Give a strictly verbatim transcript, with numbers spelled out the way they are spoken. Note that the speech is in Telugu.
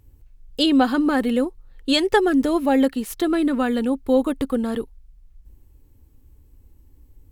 ఈ మహమ్మారిలో ఎంతమందో వాళ్ళకు ఇష్టమైన వాళ్ళను పోగొట్టుకున్నారు.